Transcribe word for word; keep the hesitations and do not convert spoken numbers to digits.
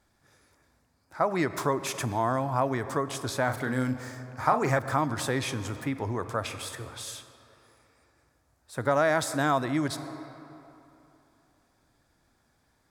How we approach tomorrow, how we approach this afternoon, how we have conversations with people who are precious to us. So God, I ask now that you would